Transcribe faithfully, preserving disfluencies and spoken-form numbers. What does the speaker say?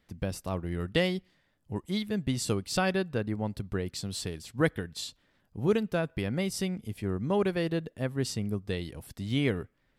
the best out of your day, or even be so excited that you want to break some sales records. Wouldn't that be amazing if you're motivated every single day of the year?